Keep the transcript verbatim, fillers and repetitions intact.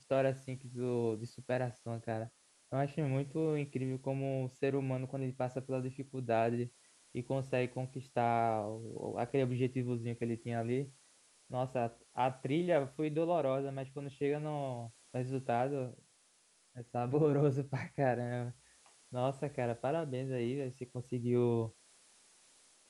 história simples do, de superação, cara. Eu acho muito incrível como o ser humano, quando ele passa pela dificuldade e consegue conquistar o- aquele objetivozinho que ele tinha ali. Nossa, a, a trilha foi dolorosa, mas quando chega no resultado, é saboroso pra caramba. Nossa, cara, parabéns aí, velho, você conseguiu